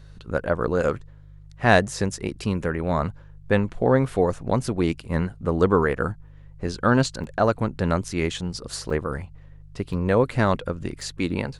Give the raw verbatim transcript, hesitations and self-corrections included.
that ever lived, had, since eighteen thirty-one, been pouring forth once a week in The Liberator his earnest and eloquent denunciations of slavery, taking no account of the expedient